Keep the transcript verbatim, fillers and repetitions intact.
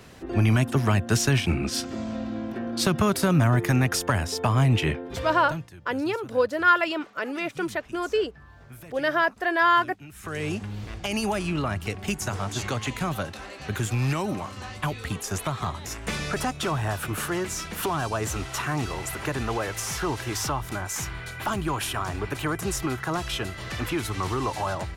when you make the right decisions. So put American Express behind you. Don't do अन्यं भोजनालयम् अन्वेष्टुं शक्नोति? पुनः अत्र नागत्. Free. Any way you like it, Pizza Hut has got you covered. Because no one out-pizzas the Hut. Protect your hair from frizz, flyaways and tangles that get in the way of silky softness. Find your shine with the Keratin Smooth Collection, infused with marula oil.